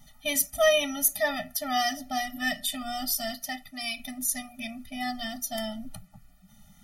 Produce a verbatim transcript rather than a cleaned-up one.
His playing was characterized by virtuoso technique and singing piano tone.